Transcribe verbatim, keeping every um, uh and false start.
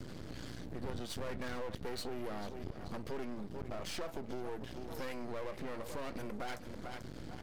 Because it's right now, it's basically, uh, I'm putting a shuffleboard thing right up here in the front and in the back,